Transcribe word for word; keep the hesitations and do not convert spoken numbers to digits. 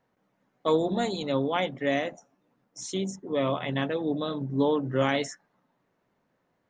A woman in a white dress sits while another woman blow dries